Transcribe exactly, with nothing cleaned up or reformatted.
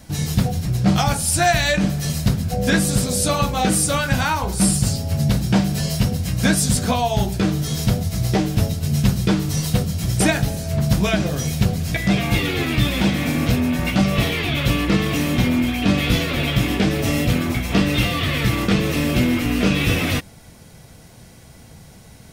I said, this is a song by Son House. This is called Death Letter.